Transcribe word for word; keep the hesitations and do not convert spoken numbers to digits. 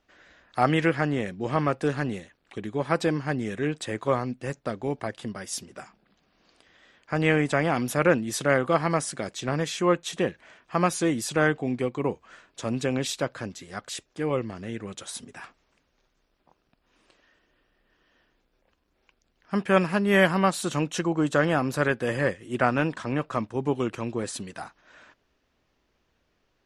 아미르 하니에, 무하마드 하니에, 그리고 하젬 하니에를 제거했다고 밝힌 바 있습니다. 하니에 의장의 암살은 이스라엘과 하마스가 지난해 시월 칠일 하마스의 이스라엘 공격으로 전쟁을 시작한 지 약 십 개월 만에 이루어졌습니다. 한편 하니에 하마스 정치국 의장의 암살에 대해 이란은 강력한 보복을 경고했습니다.